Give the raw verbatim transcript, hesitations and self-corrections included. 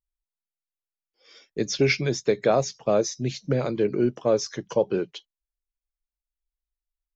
Inzwischen ist der Gaspreis nicht mehr an den Ölpreis gekoppelt.